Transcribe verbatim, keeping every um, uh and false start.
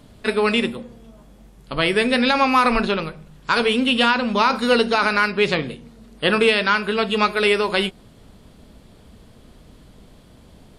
இருக்க வேண்டி இருக்கும். அப்ப இது எங்க நிலைமை மாறும் சொல்லுங்க. ஆகவே இங்கு யாரும் வாக்குகளுக்காக நான் பேசவில்லை. என்னுடைய நான் கிளிநொச்சி மக்களை ஏதோ கை